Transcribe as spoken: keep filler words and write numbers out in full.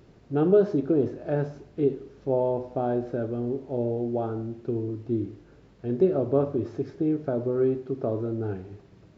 number sequence is S eight four five seven O one two D and date of birth is sixteen February two thousand nine